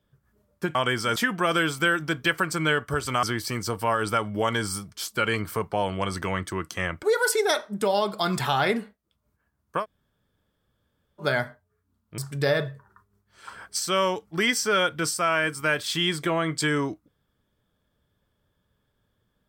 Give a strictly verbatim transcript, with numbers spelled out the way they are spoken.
Nowadays, as two brothers, they're the difference in their personalities we've seen so far is that one is studying football and one is going to a camp. Have we ever seen that dog untied? Bro. There. It's dead. So Lisa decides that she's going to